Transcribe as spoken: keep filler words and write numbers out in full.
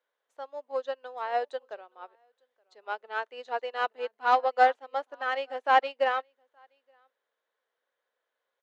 સમૂહ ભોજનનું આયોજન કરવામાં આવ્યું, જેમાં જ્ઞાતિ જાતિના ભેદભાવ વગર સમસ્ત નારી ઘસારી ગ્રામ